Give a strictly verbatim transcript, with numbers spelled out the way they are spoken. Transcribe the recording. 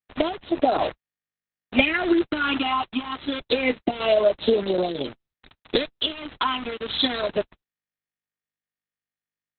months ago. Now we find out, yes, it is bioaccumulating. It is under the shell of the